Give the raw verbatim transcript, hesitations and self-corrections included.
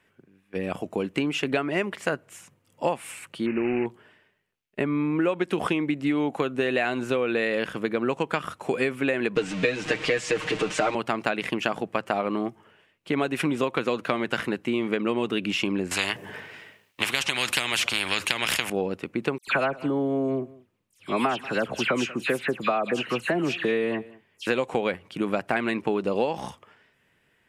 ואנחנו קולטים שגם הם קצת אוף, כאילו הם לא בטוחים בדיוק עוד לאן זה הולך, וגם לא כל כך כואב להם לבזבז את הכסף כתוצאה מאותם תהליכים שאנחנו פתרנו, כי הם מעדיפים לזרוק על זה עוד כמה מתכנתים, והם לא מאוד רגישים לזה. נפגשנו עם עוד כמה משקיעים ועוד כמה חברות, ופתאום קלטנו ממש, זו תחושה משותפת בין שלושתנו שזה לא קורה, כאילו, והטיימליין פה עוד ארוך,